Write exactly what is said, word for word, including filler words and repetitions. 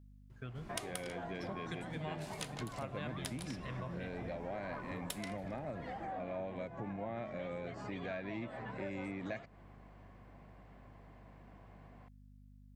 De, Çok de, kötü de, bir mantıkla bir parlayan bir Mbappé. Euh, d'avoir une vie normale. Alors pour moi, euh, c'est d'aller et la